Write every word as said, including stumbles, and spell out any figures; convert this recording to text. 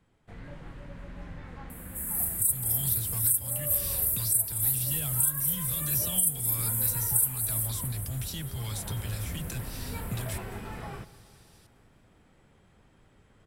Encombrant se soit répandu dans cette rivière lundi vingt décembre, nécessitant l'intervention des pompiers pour stopper la fuite. Depuis